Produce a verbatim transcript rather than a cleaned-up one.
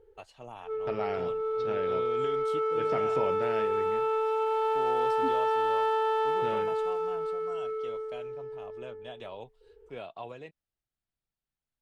ตัดฉลาดฉเนาะลาดต้นเอใช่อเอครับอลืมคิดไปเลยสั่งเลยอ่ะสอนได้อะไรเงี้ยโอ้สุดยอดสุดยอดโอ้คุณใช่ต้นนะชอบมากชอบมากเกี่ยวกับการคำถามอะไรแบบเนี้ยเดี๋ยวเผื่อเอาไว้เล่น